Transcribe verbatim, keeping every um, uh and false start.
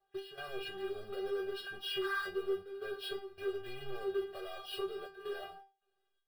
Tiziano si dilunga nella descrizione delle bellezze del giardino e del palazzo della dea.